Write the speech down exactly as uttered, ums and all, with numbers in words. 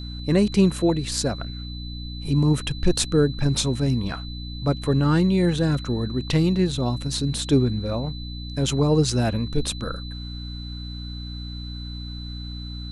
In eighteen forty-seven, he moved to Pittsburgh, Pennsylvania, but for nine years afterward retained his office in Steubenville, as well as that in Pittsburgh.